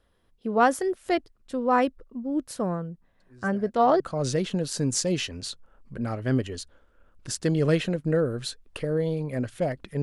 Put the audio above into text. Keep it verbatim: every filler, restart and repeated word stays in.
He wasn't fit to wipe boots on, and with all causation of sensations, but not of images, the stimulation of nerves carrying an effect in